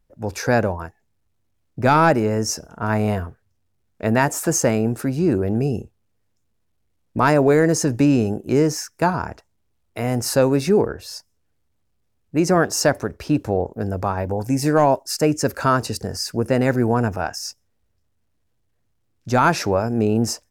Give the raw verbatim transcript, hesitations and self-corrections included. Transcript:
will tread on. God is I am. And that's the same for you and me. My awareness of being is God, and so is yours. These aren't separate people in the Bible. These are all states of consciousness within every one of us. Joshua means